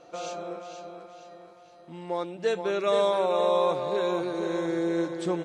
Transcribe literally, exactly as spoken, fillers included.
مانده به راه تو